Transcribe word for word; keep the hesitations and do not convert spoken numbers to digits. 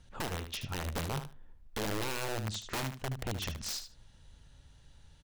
Courage, Ayadilla. Bear in strength and patience.